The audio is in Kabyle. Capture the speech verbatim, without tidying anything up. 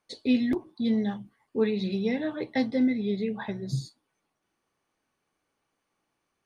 Illu yenna: Ur yelhi ara i Adem ad yili weḥd-s.